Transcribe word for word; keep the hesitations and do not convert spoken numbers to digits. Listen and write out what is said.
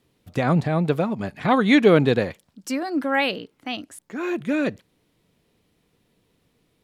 Downtown Development. How are you doing today? Doing great. Thanks. Good, good.